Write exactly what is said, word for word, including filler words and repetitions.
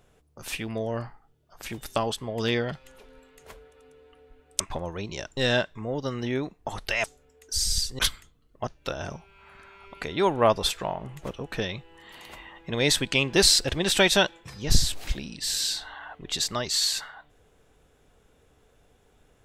a few more, a few thousand more there. And Pomerania. Yeah, more than you. Oh damn! What the hell? Okay, you're rather strong, but okay. Anyways, we gained this administrator. Yes, please. Which is nice.